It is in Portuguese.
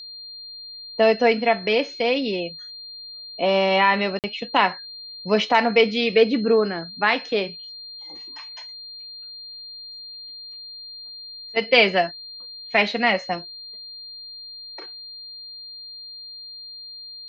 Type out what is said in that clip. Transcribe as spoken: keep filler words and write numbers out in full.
Então eu tô entre a B, C e E. É, ai, meu, vou ter que chutar. Vou estar no B de, B de Bruna. Vai que. Certeza. Fecha nessa.